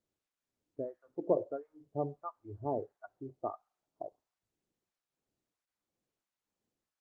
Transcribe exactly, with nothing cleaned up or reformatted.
There's a food court selling Cham Cham behind Lucky Park house.